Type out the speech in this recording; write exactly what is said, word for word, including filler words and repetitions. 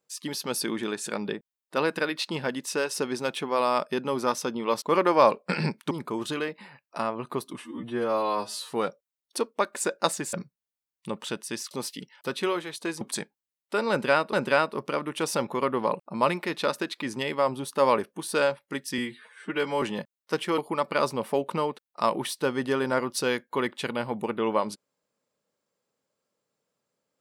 S tím jsme si užili srandy. Tahle tradiční hadice se vyznačovala jednou zásadní vlastností. Korodoval tu kouřili a vlhkost už udělala svoje. Co pak se asi sem? No přeci skností. Stačilo, že jste zubci. Tenhle drát, tenhle drát opravdu časem korodoval a malinké částečky z něj vám zůstávaly v puse, v plicích, všude možně. Stačilo trochu na prázdno fouknout a už jste viděli na ruce, kolik černého bordelu vám z...